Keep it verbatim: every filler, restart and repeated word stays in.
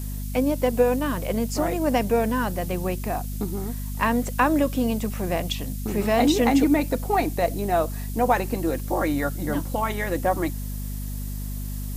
and yet they burn out. And it's right. only when they burn out that they wake up. Mm-hmm. And I'm looking into prevention. Mm-hmm. Prevention. And, you, and you make the point that, you know, nobody can do it for you. Your, your no. employer, the government.